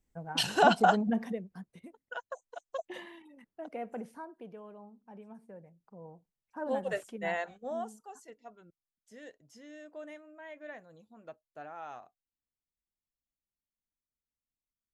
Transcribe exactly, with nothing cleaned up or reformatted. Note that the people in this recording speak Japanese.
のが自分の中でもあって。なんかやっぱり賛否両論ありますよね。こう、サウナそうですが好きなね。もううん。少し多分、じゅう、じゅうごねんまえぐらいの日本だったら